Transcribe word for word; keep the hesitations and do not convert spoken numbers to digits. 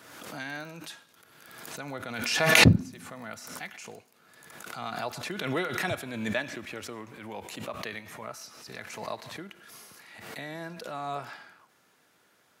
And then we're going to check the firmware's actual uh, altitude. And we're kind of in an event loop here, so it will keep updating for us the actual altitude. And uh,